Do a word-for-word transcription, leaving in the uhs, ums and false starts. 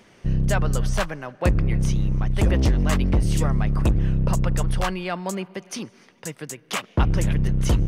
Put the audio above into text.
double oh seven, I'm wiping your team. I think that you're lighting cause you are my queen. Pop like I'm twenty, I'm only fifteen. Play for the gang, I play for the team.